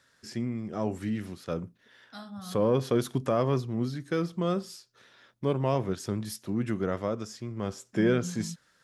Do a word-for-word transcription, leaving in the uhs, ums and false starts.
assim, ao vivo, sabe? Aham. Só, só escutava as músicas, mas normal, versão de estúdio, gravada assim, mas ter Uhum.